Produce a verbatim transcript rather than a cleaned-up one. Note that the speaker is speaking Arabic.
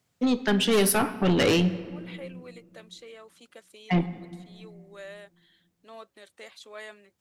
تاني التمشية صح والّا إيه؟ مول حلو للتمشية وفيه كافيه حلو. نقعد فيه ونقعد نرتاح شوية من